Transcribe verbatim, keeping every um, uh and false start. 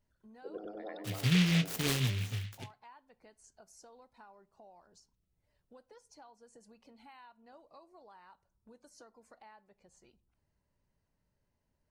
No are advocates of solar-powered cars. What this tells us is we can have no overlap with the Circle for Advocacy.